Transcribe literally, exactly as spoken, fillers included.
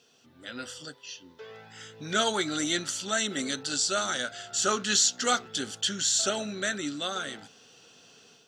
and affliction, knowingly inflaming a desire so destructive to so many lives.